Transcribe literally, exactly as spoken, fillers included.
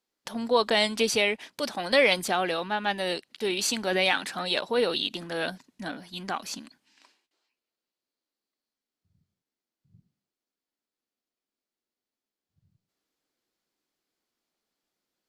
通过跟这些不同的人交流，慢慢的对于性格的养成也会有一定的呃引导性。